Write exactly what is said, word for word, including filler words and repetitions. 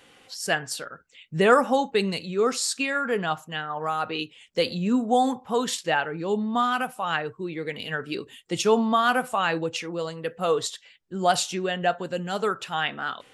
censor. They're hoping that you're scared enough now, Robbie, that you won't post that, or you'll modify who you're going to interview, that you'll modify what you're willing to post, lest you end up with another timeout.